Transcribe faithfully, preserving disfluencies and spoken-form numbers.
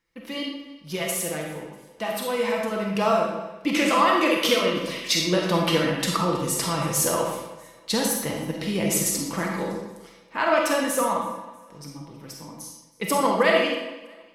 Finn? Yes, said April. That's why you have to let him go. Because I'm going to kill him. She leapt on Kieran and took hold of his tie herself. Just then, the P A system crackled. How do I turn this on? There was a mumbled response. It's on already.